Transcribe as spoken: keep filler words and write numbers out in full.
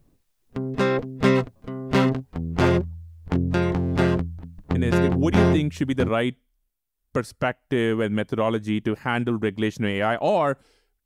Is, what do you think should be the right perspective and methodology to handle regulation of A I? Or